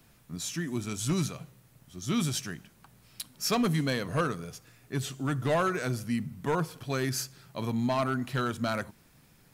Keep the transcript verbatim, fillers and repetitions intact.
And the street was Azusa. It was Azusa Street. Some of you may have heard of this. It's regarded as the birthplace of the modern charismatic